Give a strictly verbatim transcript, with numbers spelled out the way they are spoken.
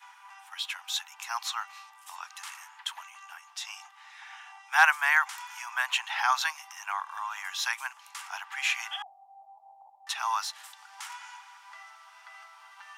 first-term city councilor, elected in twenty nineteen. Madam Mayor, you mentioned housing in our earlier segment. I'd appreciate it. Tell us